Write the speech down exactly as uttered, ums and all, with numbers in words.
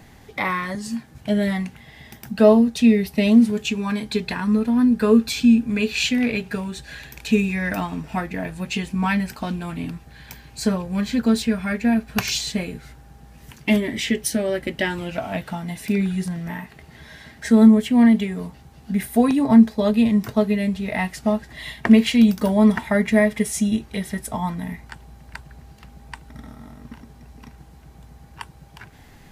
as, and then go to your things, what you want it to download on. Go to, make sure it goes to your um, hard drive, which is, mine is called No Name. So once it goes to your hard drive, push save, and it should show like a download icon if you're using Mac. So then what you want to do, before you unplug it and plug it into your Xbox, make sure you go on the hard drive to see if it's on there.